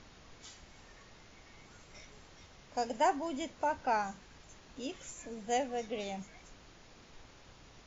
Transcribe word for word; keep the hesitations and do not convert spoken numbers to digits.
когда будет пока xd в игре